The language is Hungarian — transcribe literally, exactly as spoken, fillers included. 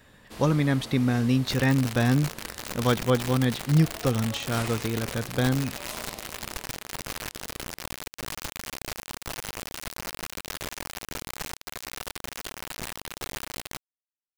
valami nem stimmel, nincs rendben, vagy, vagy van egy nyugtalanság az életedben,